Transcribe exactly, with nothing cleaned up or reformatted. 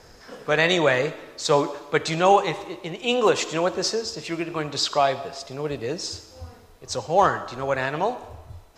But anyway, so, but do you know, if in English, do you know what this is? If you're going to go and describe this, do you know what it is? It's a horn. Do you know what animal?